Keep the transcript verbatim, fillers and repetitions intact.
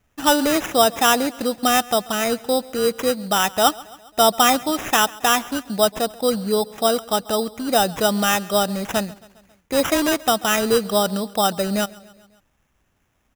हरूले स्वचालित रूपमा तपाईको पेचेकबाट तपाईको साप्ताहिक बचतको योगफल कटौती र जम्मा गर्नेछन्, त्यसैले तपाईले गर्नु पर्दैन।